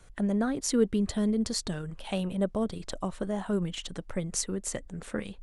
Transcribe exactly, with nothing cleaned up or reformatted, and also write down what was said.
and the knights who had been turned into stone came in a body to offer their homage to the prince who had set them free.